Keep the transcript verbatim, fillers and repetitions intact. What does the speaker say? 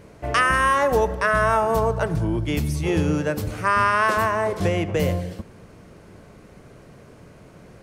I walk out, and who gives you that high, baby?